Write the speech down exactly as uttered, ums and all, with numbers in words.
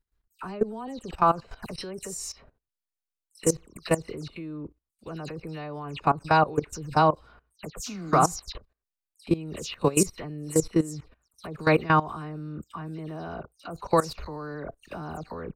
I wanted to talk, I feel like this, this gets into another thing that I wanted to talk about, which was about like trust being a choice. And this is like right now I'm I'm in a, a course for uh, for